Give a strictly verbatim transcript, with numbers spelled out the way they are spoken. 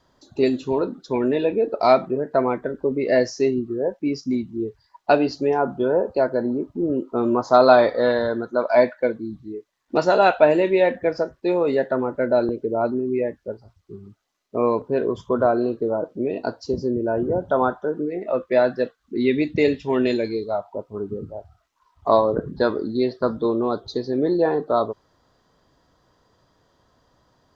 तेल छोड़ छोड़ने लगे तो आप जो है टमाटर को भी ऐसे ही जो है पीस लीजिए। अब इसमें आप जो है क्या करिए कि अ, मसाला अ, मतलब ऐड कर दीजिए। मसाला आप पहले भी ऐड कर सकते हो या टमाटर डालने के बाद में भी ऐड कर सकते हो। तो फिर उसको डालने के बाद में अच्छे से मिलाइए, और टमाटर में और प्याज जब ये भी तेल छोड़ने लगेगा आपका थोड़ी देर बाद, और जब ये सब दोनों अच्छे से मिल जाएं तो आप